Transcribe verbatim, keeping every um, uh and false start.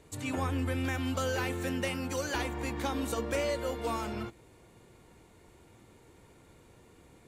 Remember life and then your life becomes a better one.